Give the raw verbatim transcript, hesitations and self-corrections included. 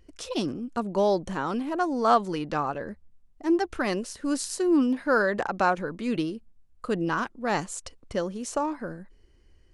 The king of Goldtown had a lovely daughter, and the prince, who soon heard about her beauty, could not rest till he saw her.